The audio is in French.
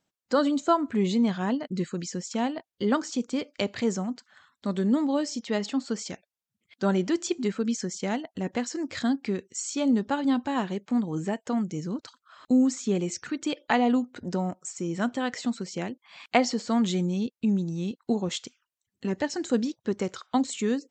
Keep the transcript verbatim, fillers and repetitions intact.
Dans une forme plus générale de phobie sociale, l'anxiété est présente dans de nombreuses situations sociales. Dans les deux types de phobie sociale, la personne craint que si elle ne parvient pas à répondre aux attentes des autres, ou si elle est scrutée à la loupe dans ses interactions sociales, elle se sente gênée, humiliée ou rejetée. La personne phobique peut être anxieuse